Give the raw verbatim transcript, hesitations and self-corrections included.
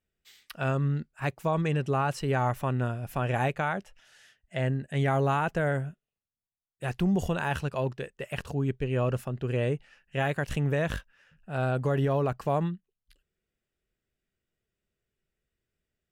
Um, hij kwam in het laatste jaar van, uh, van Rijkaard. En een jaar later, ja, toen begon eigenlijk ook de, de echt goede periode van Touré. Rijkaard ging weg, uh, Guardiola kwam.